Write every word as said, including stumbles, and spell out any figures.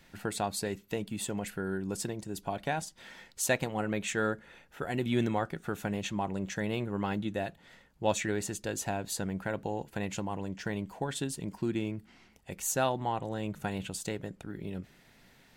First off, say thank you so much for listening to this podcast. Second, want to make sure for any of you in the market for financial modeling training, remind you that Wall Street Oasis does have some incredible financial modeling training courses, including Excel modeling, financial statement through, you know,